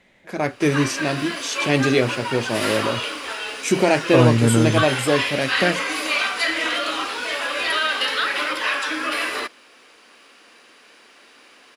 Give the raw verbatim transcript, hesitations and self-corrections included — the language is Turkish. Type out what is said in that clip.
karakterin içinden bir işkenceli yaşatıyor sana böyle. Şu karaktere Aynen bakıyorsun öyle. Ne kadar güzel karakter.